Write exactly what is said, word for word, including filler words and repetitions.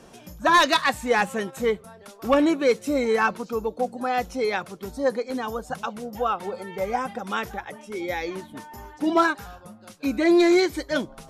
za ga a siyasance wani bai ce ya fito ba ko kuma ya ce ya fito sai ga ina wasu abubuwa waɗanda ya kamata a ce ya yi su kuma idan ya yi su ɗin